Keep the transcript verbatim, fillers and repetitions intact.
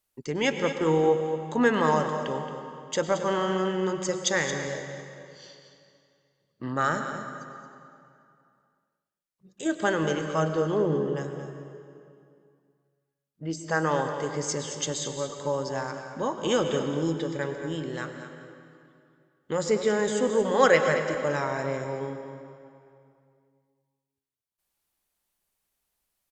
Il mio è proprio come morto, cioè proprio non, non si accende. Ma io poi non mi ricordo nulla di stanotte che sia successo qualcosa. Boh, io ho dormito tranquilla. Non ho sentito nessun rumore particolare. o-